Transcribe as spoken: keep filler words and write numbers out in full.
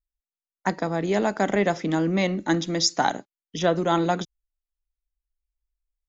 Acabaria la carrera finalment anys més tard, ja durant l'exili.